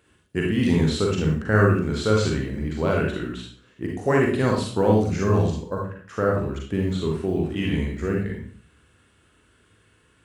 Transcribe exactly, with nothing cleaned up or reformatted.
If eating is such an imperative necessity in these latitudes, it quite accounts for all the journals of Arctic travelers being so full of eating and drinking.